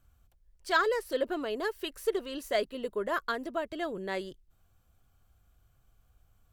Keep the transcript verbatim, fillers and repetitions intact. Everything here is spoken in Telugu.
చాలా సులభమైన ఫిక్స్డ్ వీల్ సైకిళ్ళు కూడా అందుబాటులో ఉన్నాయి.